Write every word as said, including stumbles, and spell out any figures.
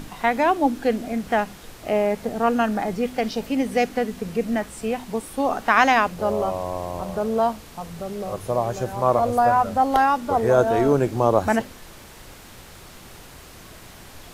حاجه. ممكن انت آه تقرا لنا المقادير تاني. شايفين ازاي ابتدت الجبنه تسيح؟ بصوا تعالى يا عبد الله. عبد الله عبد الله بصراحه شوف ما راح استنى. الله يا عبد الله يا عبد الله، وحياة عيونك ما راح.